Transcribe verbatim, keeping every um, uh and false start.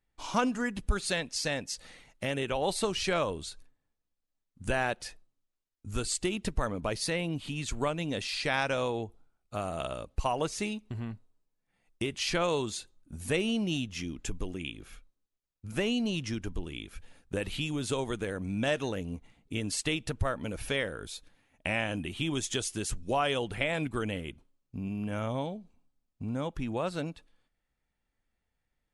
one hundred percent sense. And it also shows that the State Department, by saying he's running a shadow uh, policy, mm-hmm. it shows they need you to believe, they need you to believe that he was over there meddling in State Department affairs and he was just this wild hand grenade. No, nope, he wasn't.